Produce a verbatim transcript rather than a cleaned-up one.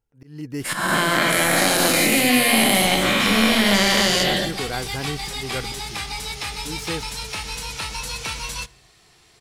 दिल्लीदेखि राज्यको राजधानी चण्डीगढदेखि दुई सय